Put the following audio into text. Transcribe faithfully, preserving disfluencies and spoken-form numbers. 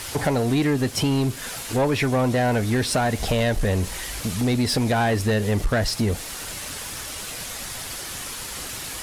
kind of leader of the team. What was your rundown of your side of camp and maybe some guys that impressed you?